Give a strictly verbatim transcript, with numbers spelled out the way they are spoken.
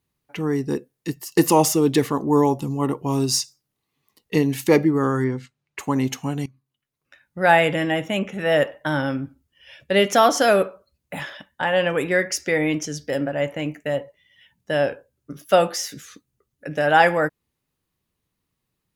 that it's it's also a different world than what it was in February of twenty twenty. Right. And I think that, um, but it's also, I don't know what your experience has been, but I think that the folks that I work